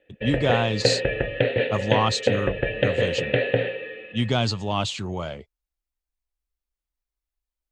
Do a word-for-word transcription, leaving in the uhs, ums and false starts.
You guys have lost your, your vision. You guys have lost your way.